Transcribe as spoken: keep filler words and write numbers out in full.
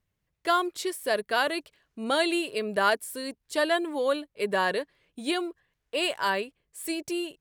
کم چھِ سرکارٕکۍ مٲلی اِمداد سۭتۍ چَلن وول ادارٕ یِم A I C T E